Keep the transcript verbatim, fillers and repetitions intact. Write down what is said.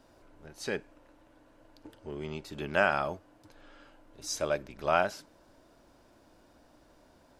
That's it. What we need to do now is select the glass,